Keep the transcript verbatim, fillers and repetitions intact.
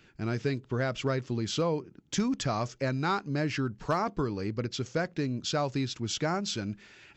and I think perhaps rightfully so, too tough and not measured properly, but it's affecting southeast Wisconsin.